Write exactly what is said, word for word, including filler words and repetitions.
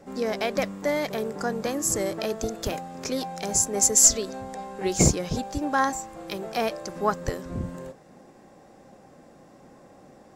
Your adapter and condenser adding cap clip as necessary. Rinse your heating bath and add the water.